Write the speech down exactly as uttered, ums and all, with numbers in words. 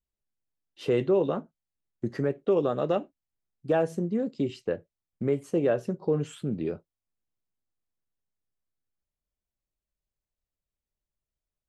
şeyde olan, hükümette olan adam gelsin diyor ki işte meclise gelsin konuşsun diyor.